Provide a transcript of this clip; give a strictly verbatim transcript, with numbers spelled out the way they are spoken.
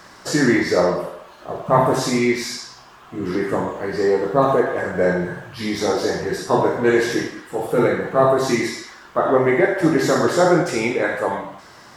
a series of, of prophecies, usually from Isaiah the prophet, and then Jesus in his public ministry fulfilling the prophecies. But when we get to December seventeenth, and from